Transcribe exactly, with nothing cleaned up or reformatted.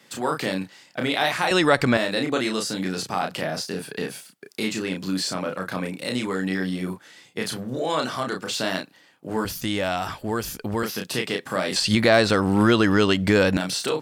It's working. I mean, I highly recommend anybody listening to this podcast, if if Ageley and Blue Summit are coming anywhere near you, it's one hundred percent worth the uh, worth worth the ticket price. You guys are really, really good, and I'm stoked